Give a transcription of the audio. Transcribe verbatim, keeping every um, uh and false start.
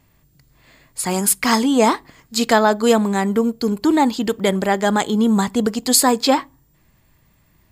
Sayang sekali ya, jika lagu yang mengandung tuntunan hidup dan beragama ini mati begitu saja.